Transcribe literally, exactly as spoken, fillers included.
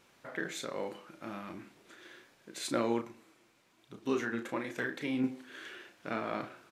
So um, it snowed the blizzard of twenty thirteen. Uh,